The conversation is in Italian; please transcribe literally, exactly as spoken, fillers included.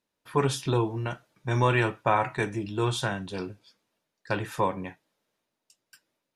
Forest Lawn Memorial Park di Los Angeles, California.